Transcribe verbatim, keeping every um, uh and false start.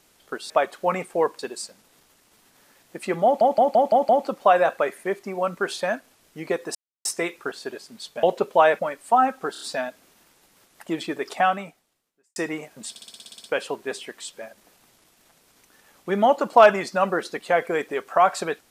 percent by twenty-four citizen. If you multiply that by fifty-one percent, you get the state per citizen spent. Multiply it by zero point five percent, gives you the county, the city, and special district spend. We multiply these numbers to calculate the approximate